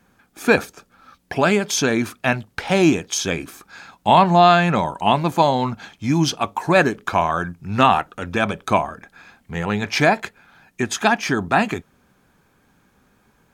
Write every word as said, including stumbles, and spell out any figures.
Fifth, play it safe and pay it safe. Online or on the phone, use a credit card, not a debit card. Mailing a check? It's got your bank account.